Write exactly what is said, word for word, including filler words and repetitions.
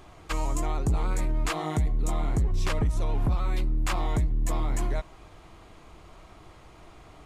No, I'm not lying, lying, lying. Shorty so fine, fine, fine. Got